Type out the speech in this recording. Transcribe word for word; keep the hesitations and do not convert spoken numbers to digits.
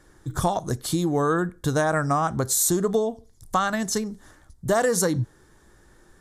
you caught the key word to that or not, but suitable financing, that is a